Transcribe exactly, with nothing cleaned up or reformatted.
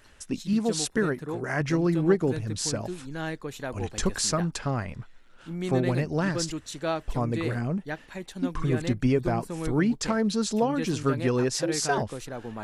The evil spirit gradually wriggled himself, but it took some time, for when at last, upon the ground, he proved to be about three times as large as Virgilius himself,